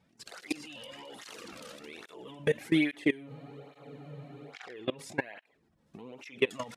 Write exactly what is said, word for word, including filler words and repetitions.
It's crazy animals. A little bit for you too. Here, a little snack. I don't want you getting all